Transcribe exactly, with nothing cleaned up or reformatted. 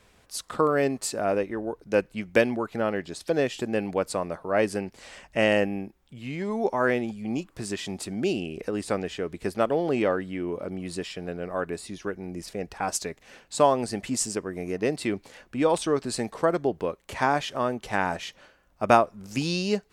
current uh, that you're that you've been working on or just finished, and then what's on the horizon. And you are in a unique position to me, at least on the show, because not only are you a musician and an artist who's written these fantastic songs and pieces that we're going to get into, but you also wrote this incredible book, Cash on Cash, about the